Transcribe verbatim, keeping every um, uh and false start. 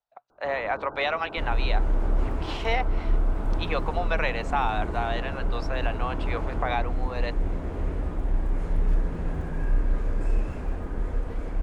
eh, atropellaron a alguien en la vía. ¿Qué? Y yo como me regresaba, ¿verdad? Eran las doce de la noche y yo fui a pagar un Uber.